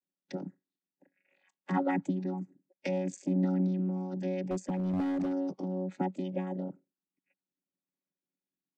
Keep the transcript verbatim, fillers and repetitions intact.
Abatido es sinónimo de desanimado o fatigado.